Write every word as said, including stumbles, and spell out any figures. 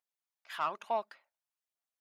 krautrock